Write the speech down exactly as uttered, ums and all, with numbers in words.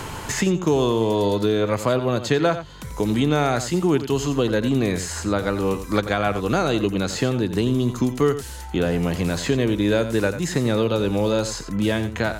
cinco de Rafael Bonachela combina cinco virtuosos bailarines, la, gal- la galardonada iluminación de Damien Cooper y la imaginación y habilidad de la diseñadora de modas Bianca